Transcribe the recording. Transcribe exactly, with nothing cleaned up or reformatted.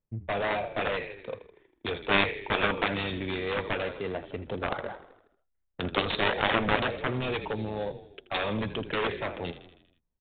para, para esto. Y usted coloca en el video para que la gente lo haga. Entonces, hay varias formas de cómo, a dónde tú quieres apuntar.